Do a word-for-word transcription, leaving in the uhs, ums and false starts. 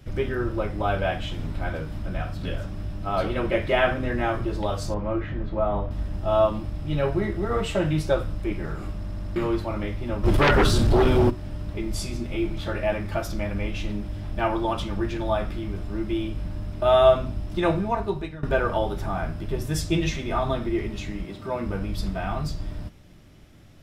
bigger like live action kind of announcement. Yeah. Uh, you know, we got Gavin there now who does a lot of slow motion as well. Um, you know, we're, we're always trying to do stuff bigger. We always want to make, you know, with Red versus. Blue, in season eight we started adding custom animation. Now we're launching original I P with Ruby. Um, you know, we want to go bigger and better all the time because this industry, the online video industry, is growing by leaps and bounds.